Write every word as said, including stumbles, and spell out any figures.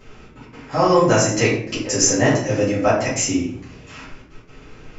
How long does it take to get to Sennett Avenue by taxi?